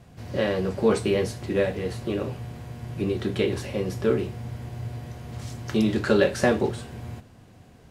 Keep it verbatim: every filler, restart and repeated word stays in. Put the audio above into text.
And of course the answer to that is, you know, you need to get your hands dirty. You need to collect samples.